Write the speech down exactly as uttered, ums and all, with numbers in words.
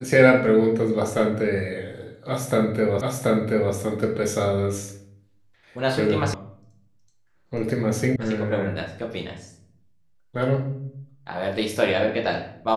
Sí, eran preguntas bastante, bastante, bastante, bastante pesadas. Unas últimas Pero últimas cinco. cinco Eh, preguntas. ¿Qué opinas? claro. A ver, de historia, a ver qué tal. Vamos.